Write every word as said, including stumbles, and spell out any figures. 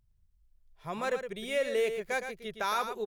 हमर प्रिय लेखकक किताब